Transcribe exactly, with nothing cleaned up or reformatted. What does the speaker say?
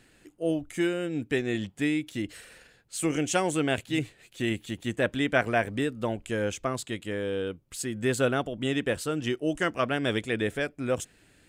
aucune pénalité qui est sur une chance de marquer qui est, qui, qui est appelée par l'arbitre. Donc, euh, je pense que, que c'est désolant pour bien des personnes. J'ai aucun problème avec la défaite. Lors...